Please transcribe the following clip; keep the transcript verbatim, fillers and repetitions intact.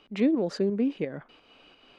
June will soon be here.